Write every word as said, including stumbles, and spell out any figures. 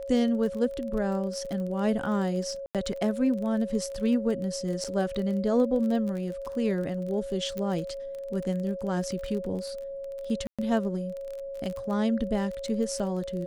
Then, with lifted brows and wide eyes, that to every one of his three witnesses left an indelible memory of clear and wolfish light within their glassy pupils, he turned heavily and climbed back to his solitude.